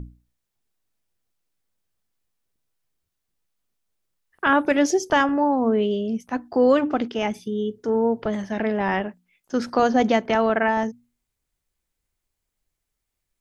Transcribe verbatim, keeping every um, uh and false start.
Ah, pero eso está muy, está cool porque así tú puedes arreglar tus cosas, ya te ahorras.